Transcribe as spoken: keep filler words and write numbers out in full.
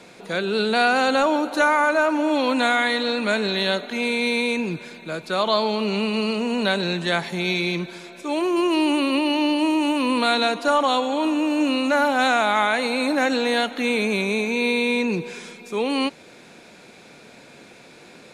كلا لو تعلمون علم اليقين لترون الجحيم ثم لترونها عين اليقين ثم